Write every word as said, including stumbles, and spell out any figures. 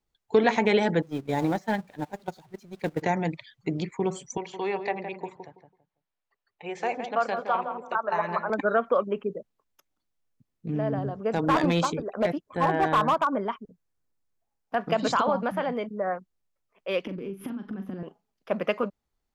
كل حاجه ليها بديل. يعني مثلا انا فاكره صاحبتي دي كانت بتعمل، بتجيب فول فول صويا وتعمل بيه كفته. هي صحيح مش نفس برضه طعم طعمه مش الكفته طعم اللحمه، بتاعنا. انا جربته قبل كده. لا لا لا امم بجد طب لا طعمه مش طعم ماشي، اللحمه، ما فيش كانت حاجه طعمها طعم اللحمه. طب كانت مفيش بتعوض طبعا. مثلا ال... إيه، كان السمك مثلا كانت بتاكل